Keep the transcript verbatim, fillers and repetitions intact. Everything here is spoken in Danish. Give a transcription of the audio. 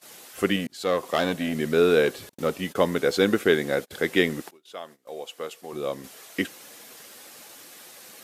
Fordi så regner de egentlig med, at når de kommer med deres anbefalinger, at regeringen vil bryde sammen over spørgsmålet om